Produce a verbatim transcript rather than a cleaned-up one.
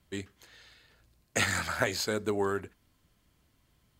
And I said the word